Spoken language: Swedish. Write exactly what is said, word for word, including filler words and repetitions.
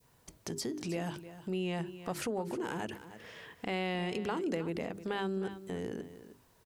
tydliga med vad frågorna är. Eh, ibland är vi det, men eh,